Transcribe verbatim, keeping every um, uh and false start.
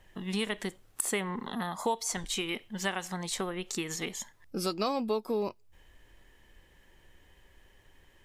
вірити цим хлопцям, чи зараз вони чоловіки, звісно. З одного боку,